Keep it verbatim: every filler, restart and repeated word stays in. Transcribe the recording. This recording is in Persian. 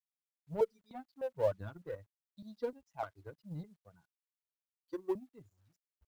مدیریت را وادار به ایجاد تغییراتی نمی‌کند که محیط زیست